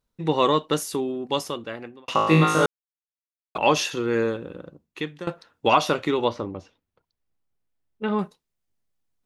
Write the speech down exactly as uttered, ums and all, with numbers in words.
بهارات بس وبصل، ده إحنا بنبقى حاطين مثلًا عُشر كبدة وعشرة كيلو بصل مثلًا. أهو.